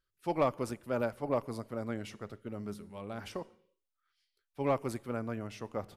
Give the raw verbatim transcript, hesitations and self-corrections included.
Foglalkozik vele, foglalkoznak vele nagyon sokat a különböző vallások, foglalkozik vele nagyon sokat